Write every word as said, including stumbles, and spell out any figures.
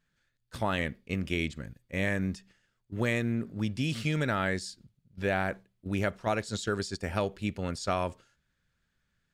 client engagement. And when we dehumanize that we have products and services to help people and solve